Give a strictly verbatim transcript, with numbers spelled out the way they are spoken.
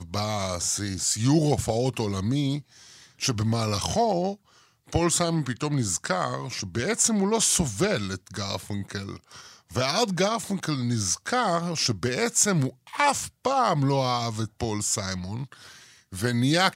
בסיור הופעות עולמי, שבמהלכו פול סיימון פתאום נזכר שבעצם הוא לא סובל את גרפונקל, ועד גרפונקל נזכר שבעצם הוא אף פעם לא אהב את פול סיימון, ונהיה